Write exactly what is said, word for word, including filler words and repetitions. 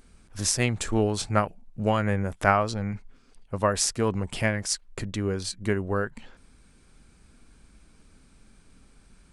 The same tools, not one in a thousand of our skilled mechanics could do as good work.